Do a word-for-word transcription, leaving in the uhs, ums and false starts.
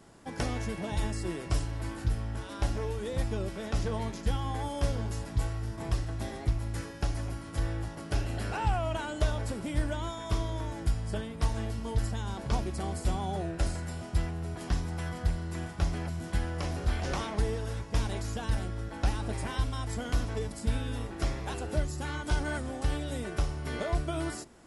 Country classic. I know Hiccup and George Jones. Lord, I love to hear them sing all them old time honky-tonk songs. I really got excited about the time I turned fifteen. That's the first time I heard Waylon. Oh, boots.